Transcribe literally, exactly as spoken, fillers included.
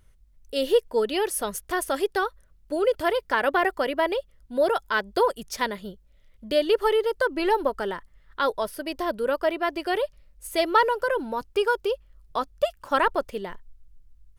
ଏହି କୋରିଅର୍ ସଂସ୍ଥା ସହିତ ପୁଣି ଥରେ କାରବାର କରିବା ନେଇ ମୋର ଆଦୌ ଇଚ୍ଛା ନାହିଁ। ଡେଲିଭରିରେ ତ ବିଳମ୍ବ କଲା, ଆଉ ଅସୁବିଧା ଦୂର କରିବା ଦିଗରେ ସେମାନଙ୍କର ମତିଗତି ଅତି ଖରାପ ଥିଲା।